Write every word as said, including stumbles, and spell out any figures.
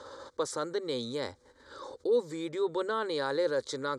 पसंद नेईं ऐ। ओह् वीडियो बनाने आह्ले रचना